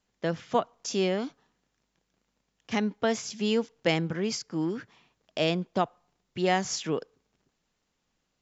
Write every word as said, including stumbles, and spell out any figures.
The Frontier, Compassvale Primary School and Tobias Road